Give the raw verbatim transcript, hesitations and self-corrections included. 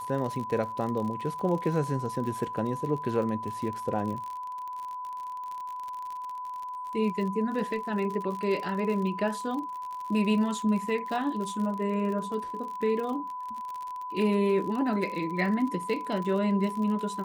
estemos interactuando mucho. Es como que esa sensación de cercanía es lo que realmente sí extraño. Sí, te entiendo perfectamente, porque, a ver, en mi caso, vivimos muy cerca los unos de los otros, pero, eh, bueno, re- realmente cerca. Yo en diez minutos